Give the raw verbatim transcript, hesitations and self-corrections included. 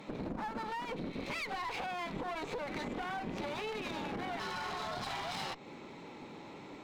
On the way, in a hand for a circus star, J D.